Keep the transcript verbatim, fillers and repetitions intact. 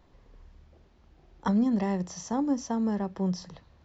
а мне нравится самая самая рапунцель